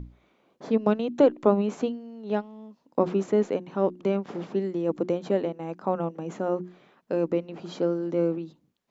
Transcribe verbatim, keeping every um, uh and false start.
he monitored promising young officers and helped them fulfil their potential and I count on myself a beneficiary